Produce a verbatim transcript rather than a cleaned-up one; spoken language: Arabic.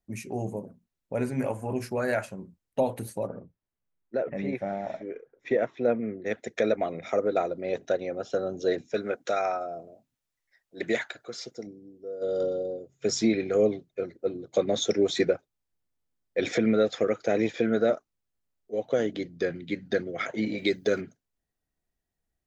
مش اوفر، ولازم يأفوروا شويه عشان تقعد تتفرج. لا، يعني في ف في في افلام اللي هي بتتكلم عن الحرب العالميه التانية، مثلا زي الفيلم بتاع اللي بيحكي قصه الفسيل اللي هو ال- ال- القناص الروسي ده. الفيلم ده اتفرجت عليه. الفيلم ده واقعي جدا جدا وحقيقي جدا.